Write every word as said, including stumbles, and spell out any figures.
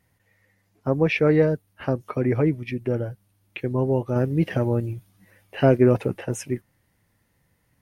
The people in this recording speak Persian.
اما شاید همکاری‌هایی وجود دارد که ما واقعاً می‌توانیم تغییرات را تسریع کنیم.